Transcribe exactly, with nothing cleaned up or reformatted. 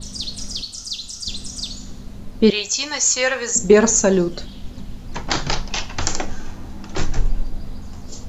Перейти на сервис Сбер Салют.